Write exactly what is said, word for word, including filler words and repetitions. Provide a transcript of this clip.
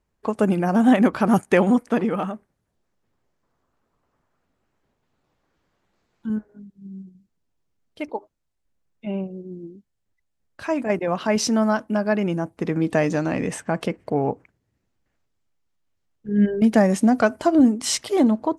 ことにならないのかなって思ったりは。うん。結構、えー海外では廃止のな流れになってるみたいじゃないですか、結構。うん、みたいです。なんか多分死刑残っ